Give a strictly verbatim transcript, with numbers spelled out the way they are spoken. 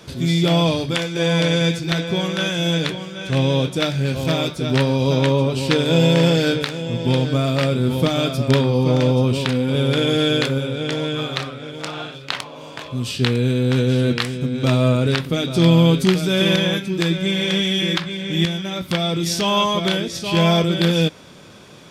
یا ولت نکنه تا ته خط باشه، با معرفت باشه، معرفتو تو زندگی یه نفر ثابت کرده.